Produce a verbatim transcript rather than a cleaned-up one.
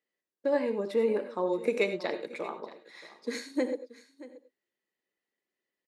对，我觉得有好，我可以跟你讲一个 drama，就是